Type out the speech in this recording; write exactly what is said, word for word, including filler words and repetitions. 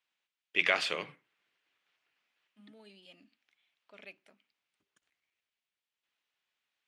Picasso. Muy bien, correcto.